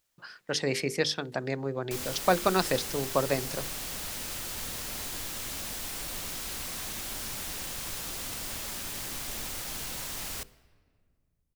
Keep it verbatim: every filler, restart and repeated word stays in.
Los edificios son también muy bonitos. ¿Cuál conoces tú por dentro?